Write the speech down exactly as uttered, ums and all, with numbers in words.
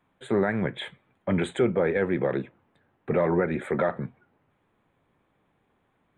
A language understood by everybody, but already forgotten.